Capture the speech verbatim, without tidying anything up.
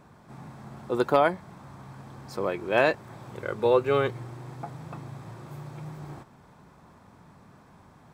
of the car. So like that. Get our ball joint.